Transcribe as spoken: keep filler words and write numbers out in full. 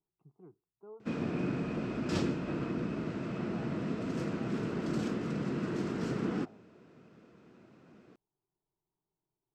consider those.